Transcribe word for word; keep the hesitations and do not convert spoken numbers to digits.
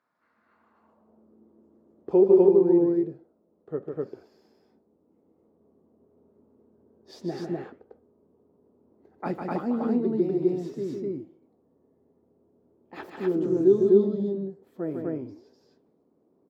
Polaroid purpose. Snap. Snap. I, I finally began to see, after a million frames,